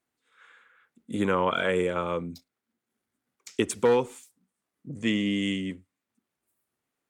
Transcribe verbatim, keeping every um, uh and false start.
You know, I um, it's both the